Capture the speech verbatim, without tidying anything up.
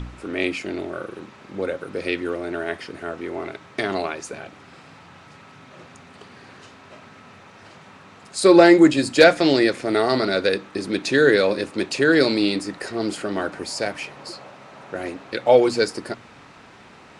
information or whatever, behavioral interaction, however you want to analyze that. So language is definitely a phenomena that is material, if material means it comes from our perceptions, right? It always has to come.